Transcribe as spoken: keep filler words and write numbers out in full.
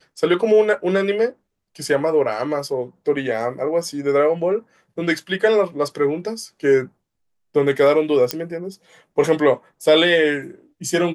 Salió como una- un anime que se llama Doramas o Toriyama, algo así, de Dragon Ball, donde explican las, las preguntas que, donde quedaron dudas, ¿sí me entiendes? Por ejemplo, sale, hicieron